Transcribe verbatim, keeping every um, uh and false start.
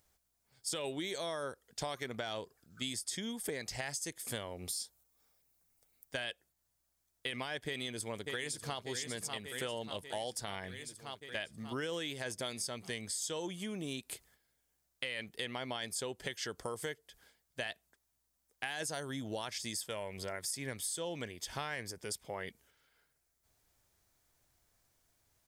So we are talking about these two fantastic films that, in my opinion, is one of the greatest accomplishments in film of all time, that really has done something so unique and, in my mind, so picture perfect that as I rewatch these films, and I've seen them so many times at this point,